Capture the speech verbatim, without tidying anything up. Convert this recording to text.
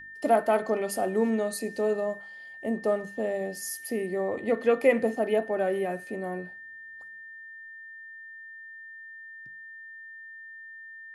tratar con los alumnos y todo. Entonces, sí, yo, yo creo que empezaría por ahí al final.